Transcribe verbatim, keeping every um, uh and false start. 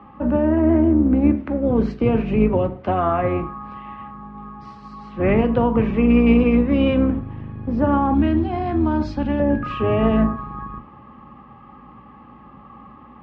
Mi pust je život taj, sve dok živim, za me nema sreće.